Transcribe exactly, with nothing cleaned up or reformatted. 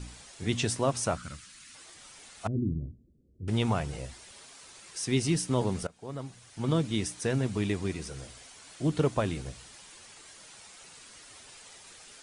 Вячеслав Сахаров. Алина. Внимание! В связи с новым законом многие сцены были вырезаны. Утро Полины.